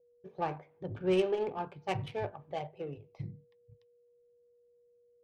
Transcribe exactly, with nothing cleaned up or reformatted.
reflect the prevailing architecture of that period.